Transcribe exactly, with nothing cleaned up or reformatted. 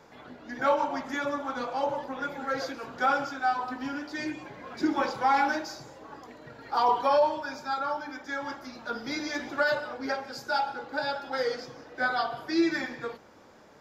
You know what we're dealing with, an over-proliferation of guns in our community, too much violence. Our goal is not only to deal with the immediate threat, but we have to stop the pathways that are feeding the